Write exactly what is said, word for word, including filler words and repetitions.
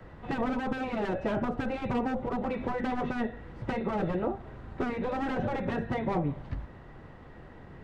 ভালো মতো চার পাঁচটা দিয়েই পাবো পুরোপুরি ফুলটা বসে স্পেন্ড করার জন্য। তো এটা আমার আসলে বেস্ট টাইম ফর মি।